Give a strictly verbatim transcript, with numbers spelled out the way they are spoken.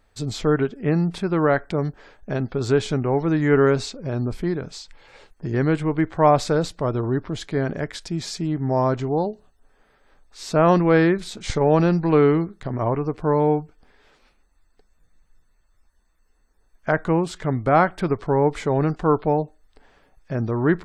is inserted into the rectum and positioned over the uterus and the fetus. The image will be processed by the ReproScan X T C module. Sound waves, shown in blue, come out of the probe. Echoes come back to the probe, shown in purple, and the